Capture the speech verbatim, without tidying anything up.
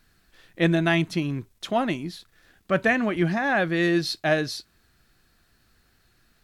in the nineteen twenties. But then what you have is, as